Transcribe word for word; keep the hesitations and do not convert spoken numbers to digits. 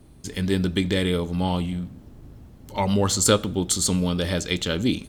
and then the big daddy of them all, you are more susceptible to someone that has H I V.